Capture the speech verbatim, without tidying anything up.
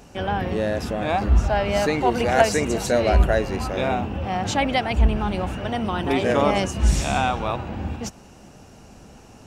Alone. Yeah, that's right. Yeah. So yeah, singles, probably closer singles to sell two. Like crazy. So yeah. yeah. Shame you don't make any money off them, but never mind. Eh? Yeah, well.